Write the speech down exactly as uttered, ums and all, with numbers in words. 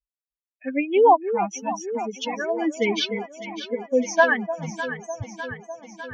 A renewal process is a generalization for design process.